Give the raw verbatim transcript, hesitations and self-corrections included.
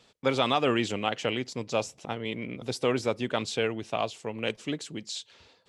There's another reason, actually. It's not just, I mean, the stories that you can share with us from Netflix, which